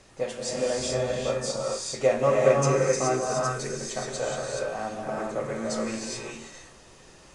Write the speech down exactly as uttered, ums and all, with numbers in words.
The actual simulation, but again, not plenty of time for this particular chapter um, I'm covering this week.